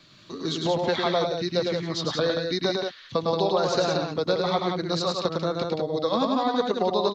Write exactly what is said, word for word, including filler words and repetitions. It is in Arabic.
اسبوع في حلقه جديده في مسرحيه جديده، فالموضوع بقى سهل. فده اللي حابب الناس اكتر ان انت تبقى موجوده. اهم حاجه في الموضوع ده